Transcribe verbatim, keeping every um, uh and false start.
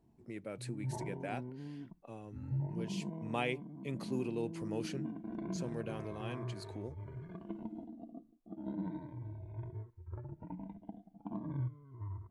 Took me about two weeks to get that, um, which might include a little promotion somewhere down the line, which is cool.